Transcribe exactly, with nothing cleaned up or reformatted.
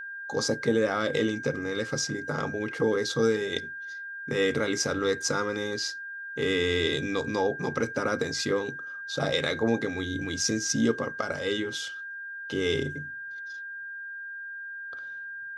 cosas que le daba el internet, le facilitaba mucho eso de, de realizar los exámenes, eh, no, no, no prestar atención. O sea, era como que muy, muy sencillo para, para ellos que